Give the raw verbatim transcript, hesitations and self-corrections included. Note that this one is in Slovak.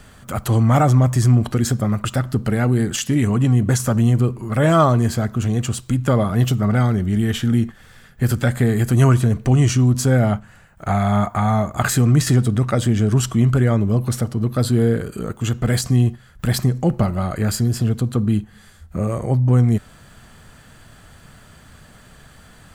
a toho marazmatizmu, ktorý sa tam akože takto prejavuje štyri hodiny, bez toho, aby niekto reálne sa akože niečo spýtal a niečo tam reálne vyriešili. Je to také, je to neuveriteľne ponižujúce a, a, a ak si on myslí, že to dokazuje, že ruskú imperiálnu veľkosť, tak to dokazuje akože presný, presný opak. A ja si myslím, že toto by odbojný